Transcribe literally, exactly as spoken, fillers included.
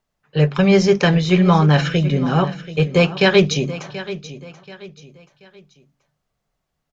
Les premiers États musulmans en Afrique du Nord étaient kharidjites.